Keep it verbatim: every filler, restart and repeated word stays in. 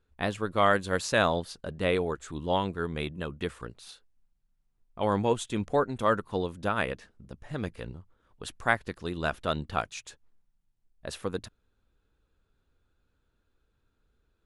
As regards ourselves, a day or two longer made no difference. Our most important article of diet, the pemmican, was practically left untouched. As for the